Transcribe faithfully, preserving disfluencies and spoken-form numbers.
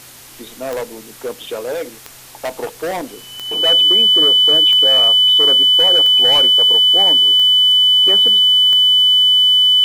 né, lá do, do Campos de Alegre, está propondo, uma cidade bem interessante que a professora Vitória Flori está propondo, que é essa